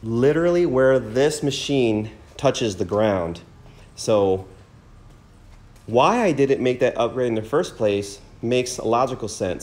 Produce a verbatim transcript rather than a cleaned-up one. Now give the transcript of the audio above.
literally where this machine touches the ground. So why I didn't make that upgrade in the first place makes logical sense.